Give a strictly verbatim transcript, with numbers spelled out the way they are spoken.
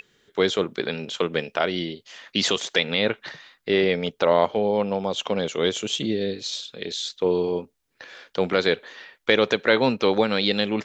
puede solven- solventar y, y sostener eh, mi trabajo no más con eso. Eso sí es, es todo, todo un placer. Pero te pregunto, bueno, y en el